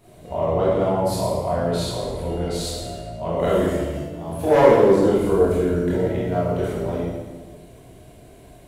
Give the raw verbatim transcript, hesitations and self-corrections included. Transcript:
Auto white balance, auto iris, auto focus, auto everything. Uh, full auto is good for if you're going in and out differently.